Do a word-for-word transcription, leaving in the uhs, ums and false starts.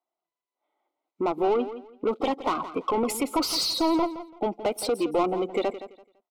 Ma voi lo trattate come se fosse solo un pezzo di buona letteratura.